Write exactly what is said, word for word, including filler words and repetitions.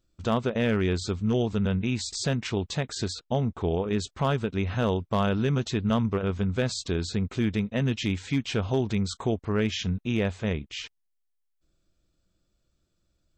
Other areas of northern and east-central Texas. Oncor is privately held by a limited number of investors including Energy Future Holdings Corporation (E F H).